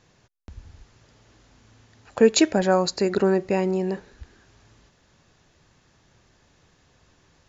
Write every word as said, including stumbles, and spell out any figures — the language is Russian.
включи пожалуйста игру на пианино